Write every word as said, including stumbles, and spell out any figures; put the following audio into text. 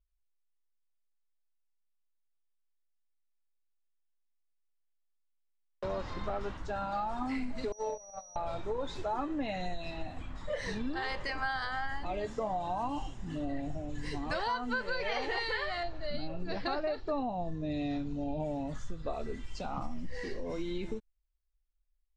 スバルちゃん、今日はどうしたんねん。晴れてます。晴れとん？もうほんま。ドアップ触れる。なんで晴れとんめん、もうスバルちゃん、今日いい服